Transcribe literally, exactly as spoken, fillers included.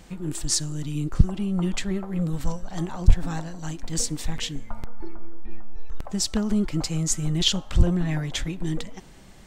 treatment facility, including nutrient removal and ultraviolet light disinfection. This building contains the initial preliminary treatment